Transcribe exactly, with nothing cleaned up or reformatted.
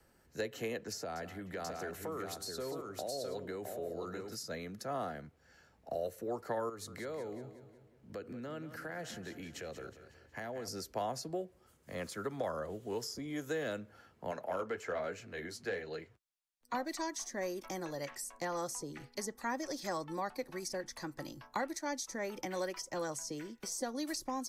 They can't decide who got there first, so all go forward at the same time. All four cars go, but none crash into each other. How is this possible? Answer tomorrow. We'll see you then on Arbitrage News Daily. Arbitrage Trade Analytics, L L C, is a privately held market research company. Arbitrage Trade Analytics, L L C, is solely responsible